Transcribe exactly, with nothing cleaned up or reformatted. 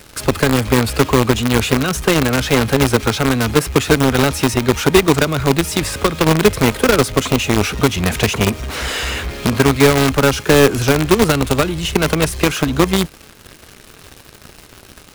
Spotkanie w Białymstoku o godzinie osiemnastej. Na naszej antenie zapraszamy na bezpośrednią relację z jego przebiegu w ramach audycji w sportowym rytmie, która rozpocznie się już godzinę wcześniej. Drugą porażkę z rzędu zanotowali dzisiaj natomiast pierwszoligowi